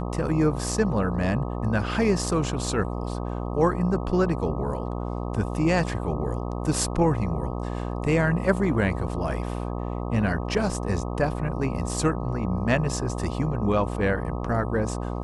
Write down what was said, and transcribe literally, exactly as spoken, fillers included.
tell you of similar men in the highest social circles, or in the political world, the theatrical world, the sporting world. They are in every rank of life, and are just as definitely and certainly menaces to human welfare and progress